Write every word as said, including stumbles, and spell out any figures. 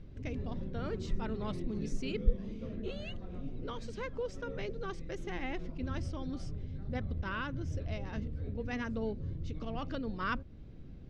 que é importante para o nosso município, e nossos recursos também do nosso P C F, que nós somos deputados, é, o governador te coloca no mapa.